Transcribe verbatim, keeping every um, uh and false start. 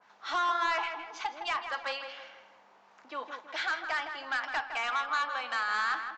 เฮ้ยฉันอยากจะไปอยู่ท่ามกลางหิมะกับแกมากๆเลยนะ